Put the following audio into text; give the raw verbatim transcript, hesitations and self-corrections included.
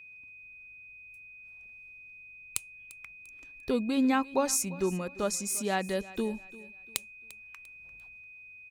Togbi nyakpɔ si dome tɔsisi aɖe to.